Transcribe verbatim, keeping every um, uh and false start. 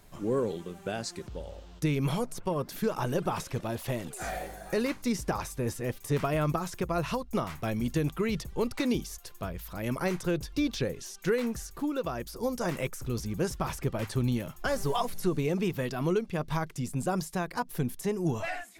World of Basketball. Dem Hotspot für alle Basketballfans. Erlebt die Stars des F C Bayern Basketball hautnah bei Meet and Greet und genießt bei freiem Eintritt D Js, Drinks, coole Vibes und ein exklusives Basketballturnier. Also auf zur B M W-Welt am Olympiapark diesen Samstag ab fünfzehn Uhr.